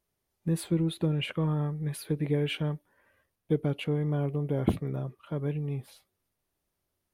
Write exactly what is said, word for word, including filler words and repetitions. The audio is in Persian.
نصف روز دانشگاهم، نصف دیگرشم به بچه‌های مردم درس میدم. خبری نیست.